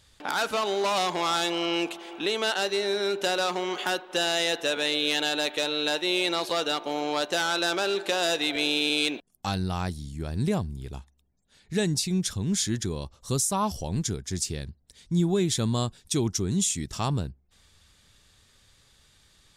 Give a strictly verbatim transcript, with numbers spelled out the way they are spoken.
عفى الله عنك لما أذنت لهم حتى يتبين لك الذين صدقوا وتعلم الكاذبين 安拉已原谅你了，认清诚实者和撒谎者之前，你为什么就准许他们